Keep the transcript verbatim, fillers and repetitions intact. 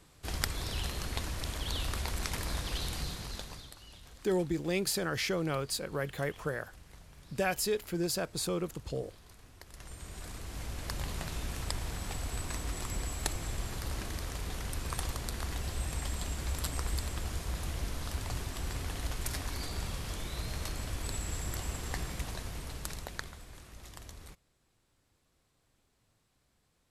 There will be links in our show notes at Red Kite Prayer. That's it for this episode of The Poll.